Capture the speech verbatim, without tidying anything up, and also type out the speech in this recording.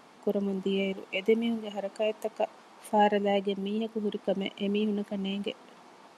ކުރަމުން ދިޔައިރު އެދެމީހުންގެ ހަރަކާތްތަކަށް ފާރަލައިގެން މީހަކު ހުރިކަމެއް އެމީހުންނަކަށް ނޭނގެ